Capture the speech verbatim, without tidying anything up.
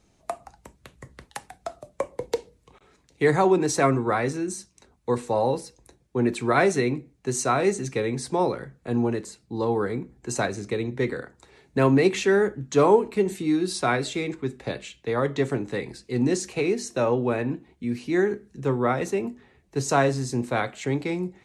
Hear how when the sound rises or falls, when it's rising, the size is getting smaller, and when it's lowering, the size is getting bigger. Now make sure, don't confuse size change with pitch. They are different things. In this case, though, when you hear the rising, the size is in fact shrinking,